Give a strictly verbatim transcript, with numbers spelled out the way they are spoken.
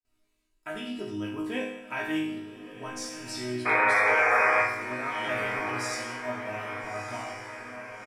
I think you could live with it. I think once the series goes to like, we're not ever going to see a long arc on